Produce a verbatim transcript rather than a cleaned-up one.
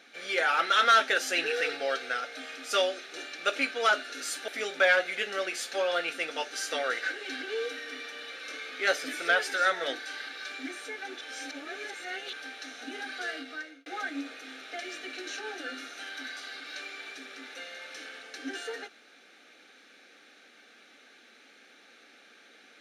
Yeah, I'm, I'm not going to say anything more than that. So, the people that feel bad, you didn't really spoil anything about the story. Yes, it's the Master Emerald. The seventh story is unified by one that is the controller. The seventh...